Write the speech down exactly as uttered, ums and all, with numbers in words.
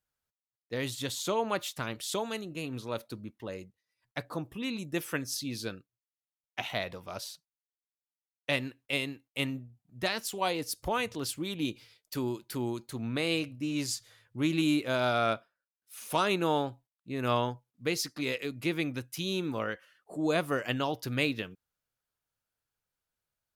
There's just so much time, so many games left to be played, a completely different season ahead of us. And and and that's why it's pointless really to to to make these really uh final, you know, basically uh, giving the team or whoever an ultimatum.